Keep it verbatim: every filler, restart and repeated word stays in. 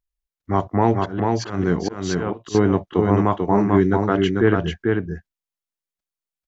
Макмал полициянын отто ойлоктогон макмал үйүнө качып берди.